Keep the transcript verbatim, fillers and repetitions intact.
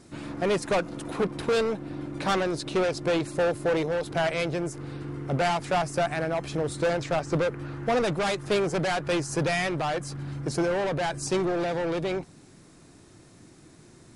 And it's got twin Cummins Q S B four forty horsepower engines, a bow thruster and an optional stern thruster. But one of the great things about these sedan boats is that they're all about single level living.